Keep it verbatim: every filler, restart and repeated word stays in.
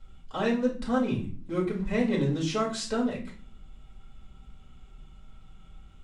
I am the tunny, your companion in the shark's stomach.